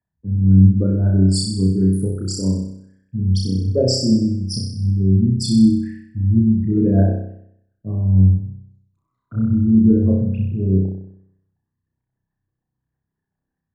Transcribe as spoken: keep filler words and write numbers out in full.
And what I mean by that is you are very focused on real estate investing, something you're really into, and really good at, um, I'm really good at helping people